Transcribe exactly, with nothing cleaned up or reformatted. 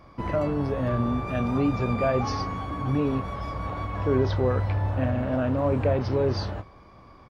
He comes and, and leads and guides me through this work, and, and I know he guides Liz